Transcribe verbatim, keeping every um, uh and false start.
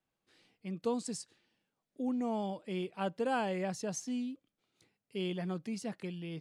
Entonces uno eh, atrae hacia sí eh, las noticias que le